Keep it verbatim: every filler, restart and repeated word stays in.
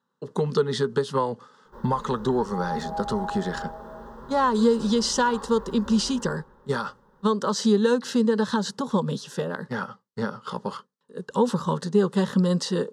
opkomt, dan is het best wel makkelijk doorverwijzen. Dat hoor ik je zeggen. Ja, je, je zaait wat implicieter. Ja. Want als ze je leuk vinden, dan gaan ze toch wel met je verder. Ja, ja, grappig. Het overgrote deel krijgen mensen